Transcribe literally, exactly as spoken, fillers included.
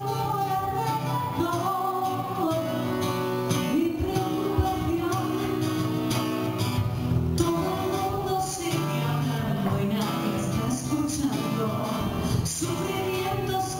Sufrimientos